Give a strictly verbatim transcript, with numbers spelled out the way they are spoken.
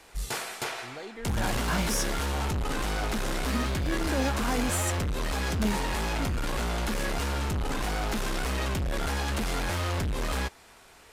Later that ice. The ice.